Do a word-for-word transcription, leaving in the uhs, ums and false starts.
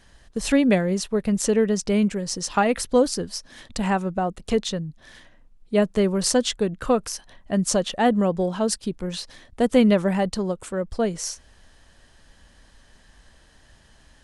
The three Marys were considered as dangerous as high explosives to have about the kitchen, yet they were such good cooks and such admirable housekeepers that they never had to look for a place.